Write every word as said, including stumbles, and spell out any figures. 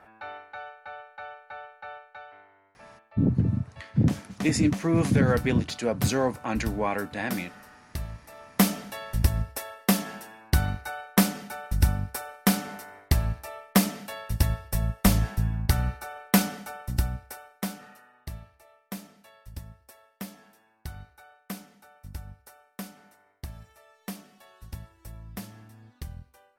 This improved their ability to absorb underwater damage.